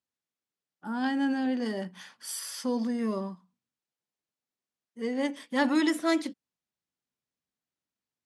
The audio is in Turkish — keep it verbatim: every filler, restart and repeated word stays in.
Aynen öyle. Soluyor. Evet. Ya, böyle sanki